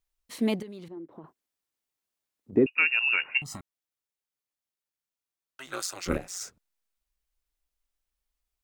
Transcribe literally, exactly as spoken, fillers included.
mai deux mille vingt-trois. Los Angeles.